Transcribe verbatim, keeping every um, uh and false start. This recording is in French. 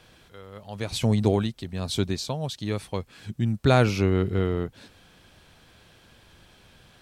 Euh, en version hydraulique, eh bien, se descend, ce qui offre une plage euh,